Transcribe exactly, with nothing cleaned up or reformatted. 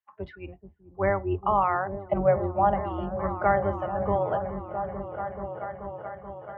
between where we are and where we want to be, regardless of the goal.